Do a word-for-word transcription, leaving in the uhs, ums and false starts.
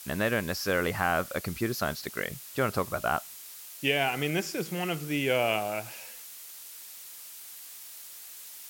and they don't necessarily have a computer science degree. Do you want to talk about that? Yeah, I mean, this is one of the... Uh...